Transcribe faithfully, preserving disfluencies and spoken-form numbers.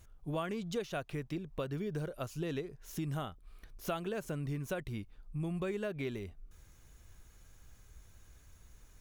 वाणिज्य शाखेतील पदवीधर असलेले सिन्हा चांगल्या संधींसाठी मुंबईला गेले.